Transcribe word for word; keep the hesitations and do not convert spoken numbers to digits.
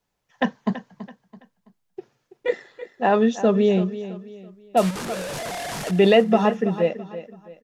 لا مش طبيعي. طب بلاد بحرف الباء.